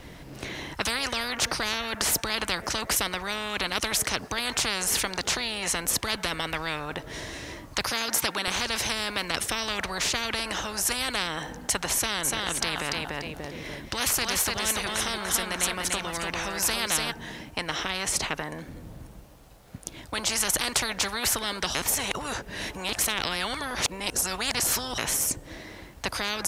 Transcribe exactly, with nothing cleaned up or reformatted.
A very large crowd spread their cloaks on the road, and others cut branches from the trees and spread them on the road. The crowds that went ahead of him and that followed were shouting, "Hosanna to the Son, Son of David. David. Blessed, Blessed is the one is the who one comes in the name, in the name of the Lord. Lord. Hosanna, Hosanna in the highest heaven." When Jesus entered Jerusalem, the the crowds